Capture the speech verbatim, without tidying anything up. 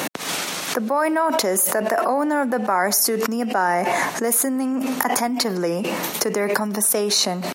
The boy noticed that the owner of the bar stood nearby, listening attentively to their conversation.